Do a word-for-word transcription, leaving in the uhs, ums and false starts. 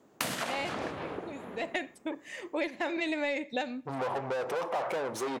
والذات والهم اللي ما يتلم. هم هم بيتوقع كانوا زي